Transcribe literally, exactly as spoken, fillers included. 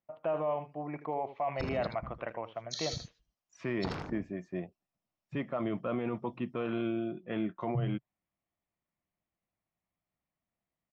adaptado a un público familiar más que otra cosa, ¿me entiendes? Sí, sí, sí, sí. Sí, cambió también un poquito el, el, como el,